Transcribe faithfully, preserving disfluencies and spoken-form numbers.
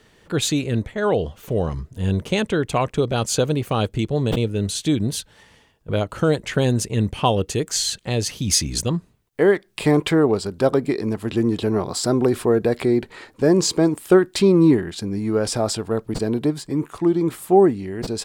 Democracy in Peril Forum. And Cantor talked to about seventy-five people, many of them students, about current trends in politics as he sees them. Eric Cantor was a delegate in the Virginia General Assembly for a decade, then spent thirteen years in the U S House of Representatives, including four years as